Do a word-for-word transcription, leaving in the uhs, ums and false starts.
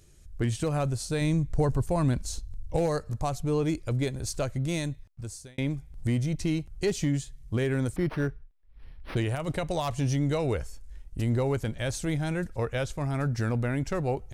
but you still have the same poor performance or the possibility of getting it stuck again, the same V G T issues later in the future. So you have a couple options you can go with. You can go with an S three hundred or S four hundred journal bearing turbo